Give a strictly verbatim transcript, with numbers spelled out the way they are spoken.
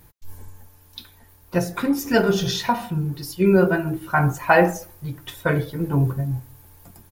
Das künstlerische Schaffen des jüngeren Frans Hals liegt völlig im Dunkeln.